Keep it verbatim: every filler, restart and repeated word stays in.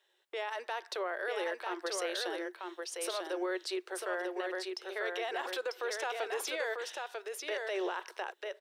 Yeah, and back to our earlier, yeah, conversation, our earlier conversation, some of the words you'd prefer, some of the words never you'd to hear again after the first half of this year, first half of this year, that they lack that, that